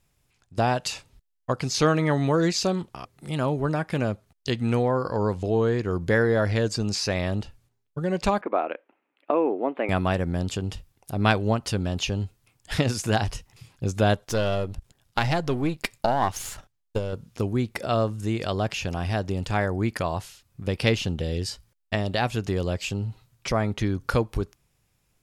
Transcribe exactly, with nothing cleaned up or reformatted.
that are concerning and worrisome, you know, we're not going to ignore or avoid or bury our heads in the sand. We're going to talk about it. Oh, one thing I might have mentioned, I might want to mention, is that is that uh, I had the week off, the the week of the election. I had the entire week off, vacation days, and after the election, trying to cope with